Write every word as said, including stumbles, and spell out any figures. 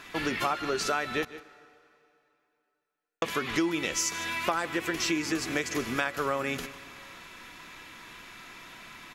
Popular side dish for gooiness. Five different cheeses mixed with macaroni.